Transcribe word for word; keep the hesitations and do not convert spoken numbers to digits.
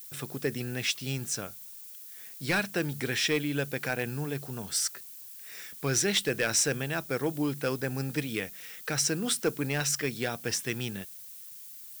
făcute din neștiință. Iartă-mi greșelile pe care nu le cunosc. Păzește de asemenea pe robul tău de mândrie, ca să nu stăpânească ea peste mine.